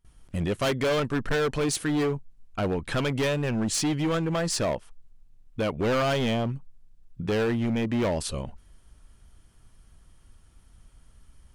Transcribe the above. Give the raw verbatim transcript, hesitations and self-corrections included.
And if I go and prepare a place for you, I will come again and receive you unto myself, that where I am, there you may be also.